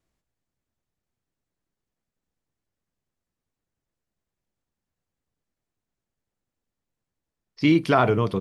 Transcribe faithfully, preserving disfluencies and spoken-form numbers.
Sí, claro, no,